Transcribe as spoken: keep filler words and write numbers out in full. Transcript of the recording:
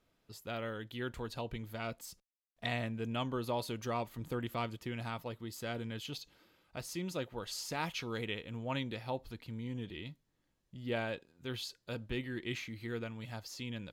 that are geared towards helping vets. And the numbers also dropped from thirty-five to two and a half, like we said. And it's just, it seems like we're saturated in wanting to help the community. Yet there's a bigger issue here than we have seen in the